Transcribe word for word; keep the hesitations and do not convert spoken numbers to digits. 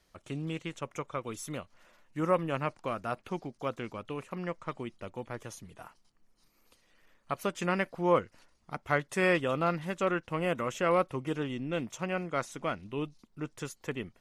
긴밀히 접촉하고 있으며 유럽연합과 나토 국가들과도 협력하고 있다고 밝혔습니다. 앞서 지난해 구월 발트해 연안 해저를 통해 러시아와 독일을 잇는 천연가스관 노르트스트림